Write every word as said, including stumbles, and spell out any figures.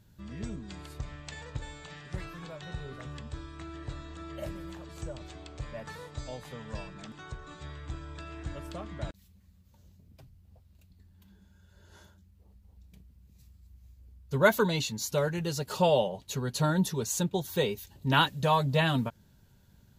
News. The great thing about video is I can edit out stuff. That's also wrong. Let's talk about it. The Reformation started as a call to return to a simple faith, not dogged down by